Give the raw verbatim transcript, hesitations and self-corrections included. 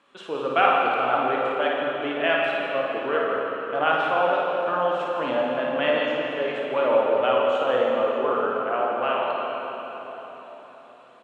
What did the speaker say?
This was about the time we expected to be absent up the river, and I saw that the Colonel's friend had managed the case well without saying a word out loud.